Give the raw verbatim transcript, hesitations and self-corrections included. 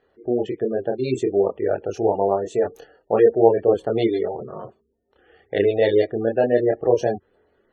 kuusikymmentäviisivuotiaita suomalaisia on jo puolitoista miljoonaa, eli neljäkymmentäneljä prosenttia